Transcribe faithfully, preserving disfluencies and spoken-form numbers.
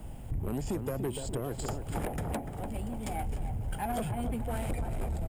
Let me see if that bitch starts. Okay, you do that. I don't, I don't think why.